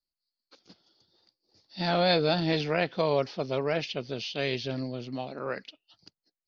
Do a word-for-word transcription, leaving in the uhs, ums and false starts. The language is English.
However, his record for the rest of the season was moderate.